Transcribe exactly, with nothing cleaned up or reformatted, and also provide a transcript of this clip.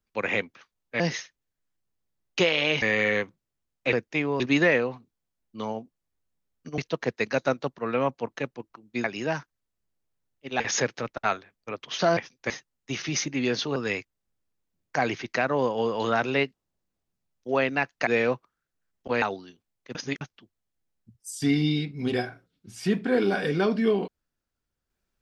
por ejemplo. Es que eh, el objetivo del video no, no he visto que tenga tanto problema. ¿Por qué? Porque en realidad es la de ser tratable. Pero tú sabes, es difícil y bien suave de calificar o, o, o darle buena video o el audio. ¿Qué dices tú? Sí, mira, siempre la, el audio